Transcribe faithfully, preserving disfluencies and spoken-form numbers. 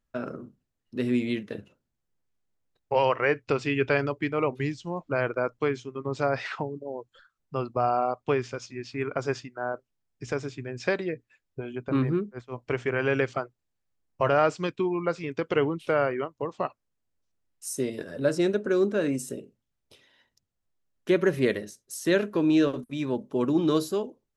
desvivirte. Correcto, sí, yo también opino lo mismo. La verdad, pues uno no sabe cómo uno nos va, pues así decir, asesinar, ese asesino en serie. Entonces yo también, Ujú. por eso, prefiero el elefante. Ahora hazme tú la siguiente pregunta, Iván, porfa. Sí, la siguiente pregunta dice, ¿qué prefieres? ¿Ser comido vivo por un oso